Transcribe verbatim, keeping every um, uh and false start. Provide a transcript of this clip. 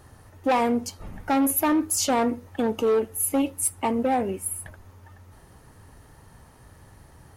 Plant consumption includes seeds and berries.